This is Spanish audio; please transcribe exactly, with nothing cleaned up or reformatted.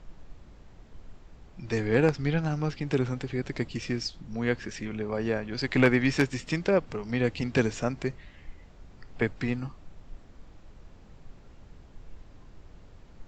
De veras, mira nada más qué interesante. Fíjate que aquí sí es muy accesible. Vaya, yo sé que la divisa es distinta, pero mira qué interesante. Pepino.